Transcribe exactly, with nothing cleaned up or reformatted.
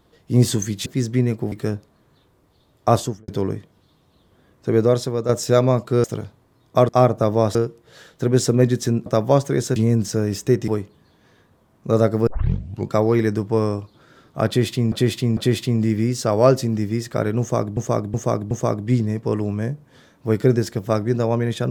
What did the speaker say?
insuficient. Fiți binecuvântat a sufletului. Trebuie doar să vă dați seama că arta voastră trebuie să mergeți în arta voastră, este știință estetică. Dar dacă vă ca oile după acești, acești, acești indivizi sau alți indivizi care nu fac, nu fac, nu fac, nu fac bine pe lume, voi credeți că fac bine, dar oamenii ăștia